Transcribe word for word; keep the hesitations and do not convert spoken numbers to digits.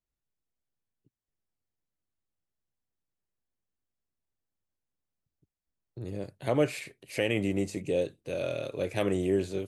Yeah. How much training do you need to get uh like how many years of